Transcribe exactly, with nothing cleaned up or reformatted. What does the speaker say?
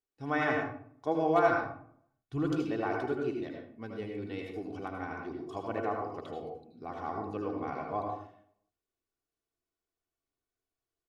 ทำไมอะก็เพราะว่าธุรกิจหลายๆธุรกิจเนี่ยมันยังอยู่ในกลุ่มพลังงานอยู่เขาก็ได้รับผลกระทบราคาหุ้นก็ลงมาแล้วก็